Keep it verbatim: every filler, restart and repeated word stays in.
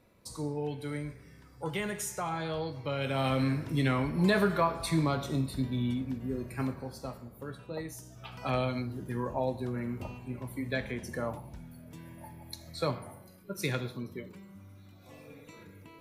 school doing organic style, but um, you know, never got too much into the really chemical stuff in the first place. Um, they were all doing, you know, a few decades ago. So let's see how this one's doing.